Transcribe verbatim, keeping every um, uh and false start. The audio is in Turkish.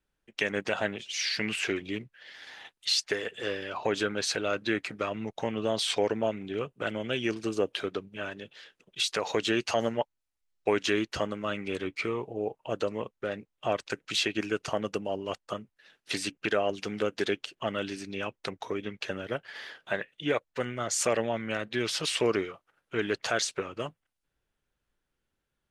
Gene de hani şunu söyleyeyim. İşte e, hoca mesela diyor ki ben bu konudan sormam diyor. Ben ona yıldız atıyordum. Yani işte hocayı tanıma hocayı tanıman gerekiyor. O adamı ben artık bir şekilde tanıdım Allah'tan. Fizik biri aldığımda direkt analizini yaptım, koydum kenara. Hani yok bundan sarmam ya diyorsa soruyor. Öyle ters bir adam.